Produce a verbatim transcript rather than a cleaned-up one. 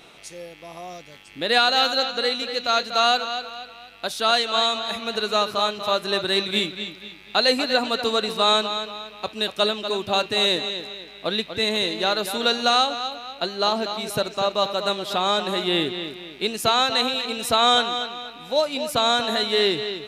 मेरे आला हज़रत बरेली के ताजदार अशाह इमाम अहमद रजा खान फाजिल बरेलवी अलैहि रहमत व रिज़वान अपने कलम को उठाते हैं और लिखते हैं, या रसूल अल्लाह, अल्लाह की सरताबा कदम शान है ये, इंसान नहीं इंसान वो इंसान है ये,